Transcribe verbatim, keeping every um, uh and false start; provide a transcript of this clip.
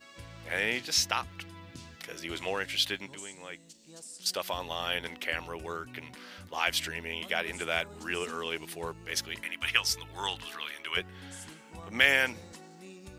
And he just stopped because he was more interested in doing like stuff online and camera work and live streaming. He got into that really early before basically anybody else in the world was really into it. But man,